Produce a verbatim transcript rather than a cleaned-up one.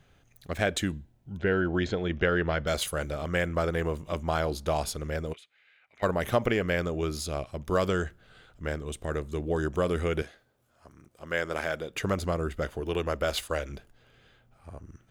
I've had to very recently bury my best friend, a man by the name of, of Miles Dawson, a man that was a part of my company, a man that was uh, a brother, a man that was part of the Warrior Brotherhood, um, a man that I had a tremendous amount of respect for, literally my best friend. Um,